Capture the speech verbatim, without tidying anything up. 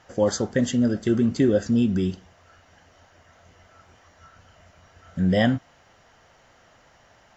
forceful pinching of the tubing too if need be. And then